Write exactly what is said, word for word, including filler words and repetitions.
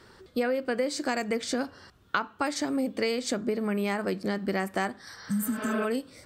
यावेळी प्रदेश कार्याध्यक्ष आप्पाशा म्हेत्रे, शब्बीर मणियार, वैजनाथ बिराजदार,